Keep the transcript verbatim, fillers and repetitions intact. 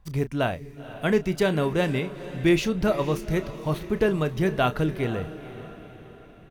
घेतलाय आणि तिच्या नवऱ्याने बेशुद्ध अवस्थेत हॉस्पिटलमध्ये दाखल केलंय.